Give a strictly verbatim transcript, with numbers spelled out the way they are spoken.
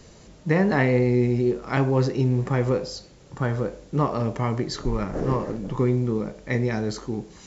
then I I was in private s~ private not a public school lah not going to any other school